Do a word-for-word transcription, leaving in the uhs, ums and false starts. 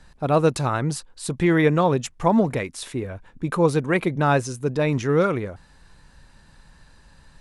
At other times, superior knowledge promulgates fear because it recognizes the danger earlier.